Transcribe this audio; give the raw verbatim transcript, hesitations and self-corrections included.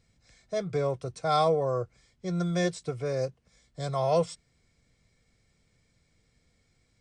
and built a tower in the midst of it, and also